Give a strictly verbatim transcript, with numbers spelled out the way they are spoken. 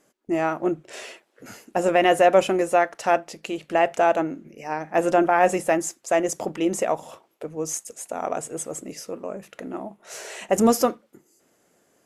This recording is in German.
Ja, und also wenn er selber schon gesagt hat, okay, ich bleib da, dann ja, also dann war er sich seins, seines Problems ja auch bewusst, dass da was ist, was nicht so läuft, genau. Jetzt musst du,